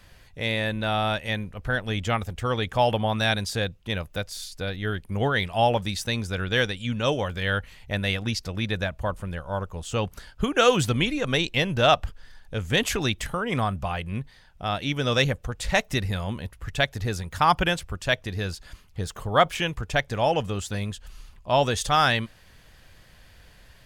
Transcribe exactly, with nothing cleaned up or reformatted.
And uh, and apparently Jonathan Turley called him on that and said, you know, that's uh, you're ignoring all of these things that are there that you know are there, and they at least deleted that part from their article. So who knows? The media may end up eventually turning on Biden, uh, even though they have protected him and protected his incompetence, protected his his corruption, protected all of those things all this time.